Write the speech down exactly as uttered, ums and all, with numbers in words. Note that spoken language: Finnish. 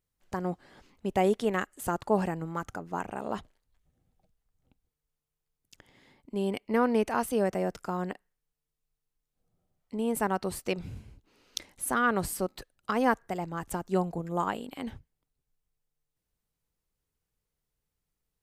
mitä ikinä sä oot kohdannut matkan varrella. Niin ne on niitä asioita, jotka on niin sanotusti saanut sut ajattelemaan, että sä oot jonkunlainen.